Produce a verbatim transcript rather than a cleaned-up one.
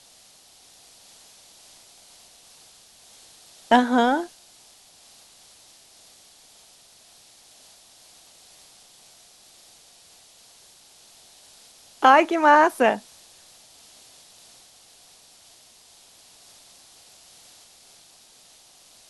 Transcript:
Aham. Ai, que massa!